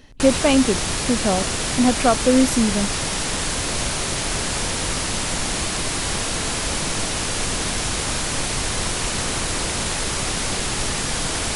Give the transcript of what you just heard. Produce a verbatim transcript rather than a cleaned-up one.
He had fainted, he thought, and had dropped the receiver.